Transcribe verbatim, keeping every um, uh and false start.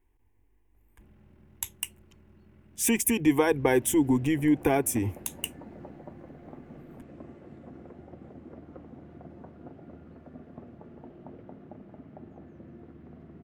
sixty divided by two go give you thirty.